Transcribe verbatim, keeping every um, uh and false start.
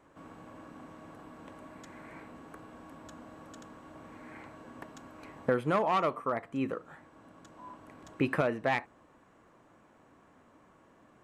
There's no autocorrect either, because back